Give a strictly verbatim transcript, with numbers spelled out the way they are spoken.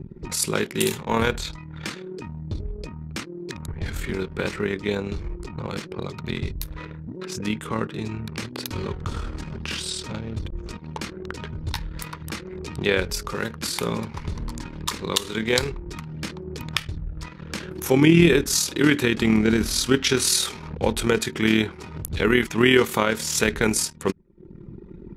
slightly on it. We have here the battery again. Now I plug the S D card in. Let's have a look which side. Correct. Yeah, it's correct, so close it again. For me it's irritating that it switches automatically every three or five seconds from